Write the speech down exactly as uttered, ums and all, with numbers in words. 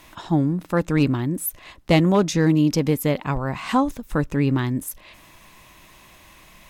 home for three months. Then we'll journey to visit our health for three months.